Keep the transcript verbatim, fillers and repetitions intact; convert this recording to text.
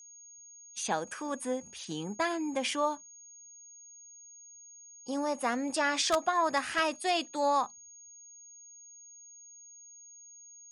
小兔子平淡地说：因为咱们家受报的害最多。